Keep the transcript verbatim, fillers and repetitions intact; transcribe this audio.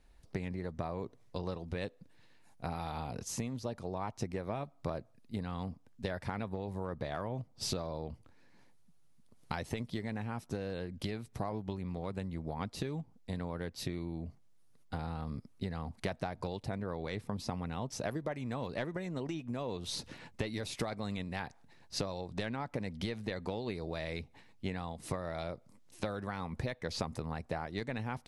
bandied about a little bit. Uh, it seems like a lot to give up, but, you know, they're kind of over a barrel. So I think you're going to have to give probably more than you want to in order to, um, you know, get that goaltender away from someone else. Everybody knows, everybody in the league knows that you're struggling in net. So they're not going to give their goalie away, you know, for a third round pick or something like that. You're going to have